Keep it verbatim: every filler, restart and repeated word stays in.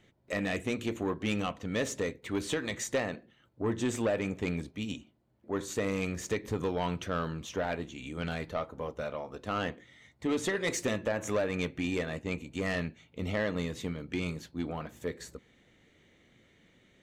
And I think if we're being optimistic, to a certain extent, we're just letting things be. We're saying stick to the long-term strategy. You and I talk about that all the time. To a certain extent, that's letting it be. And I think, again, inherently as human beings, we want to fix the